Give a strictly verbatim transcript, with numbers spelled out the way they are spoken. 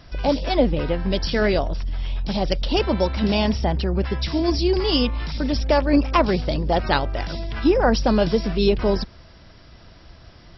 and innovative materials. It has a capable command center with the tools you need for discovering everything that's out there. Here are some of this vehicle's